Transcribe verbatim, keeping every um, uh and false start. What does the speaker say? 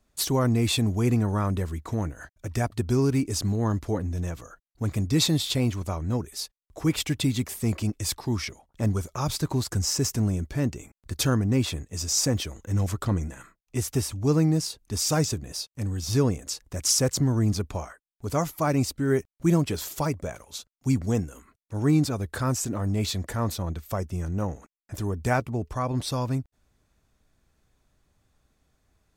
To our nation waiting around every corner, adaptability is more important than ever. When conditions change without notice, quick strategic thinking is crucial. And with obstacles consistently impending, determination is essential in overcoming them. It's this willingness, decisiveness, and resilience that sets Marines apart. With our fighting spirit, we don't just fight battles, we win them. Marines are the constant our nation counts on to fight the unknown. And through adaptable problem solving,